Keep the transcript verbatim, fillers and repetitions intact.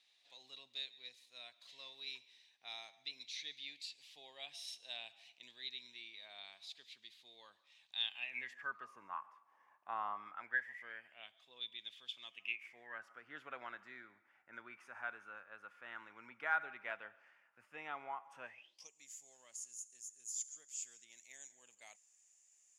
a little bit with uh, Chloe uh, being tribute for us uh, in reading the uh, scripture before, uh, and there's purpose in that. Um, I'm grateful for uh, Chloe being the first one out the gate for us, but here's what I want to do in the weeks ahead as a as a family. When we gather together, the thing I want to put before us is, is, is Scripture, the inerrant Word of God.